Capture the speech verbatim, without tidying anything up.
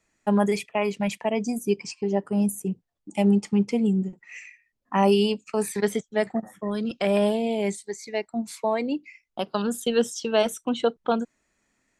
É uma das praias mais paradisíacas que eu já conheci. É muito, muito linda. Aí, pô, se você tiver com fone, é, se você tiver com fone, é como se você estivesse com Chopin